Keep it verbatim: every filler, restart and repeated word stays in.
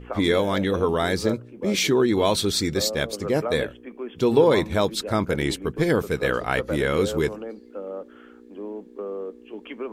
P O on your horizon? Be sure you also see the steps to get there. Deloitte helps companies prepare for their I P Os with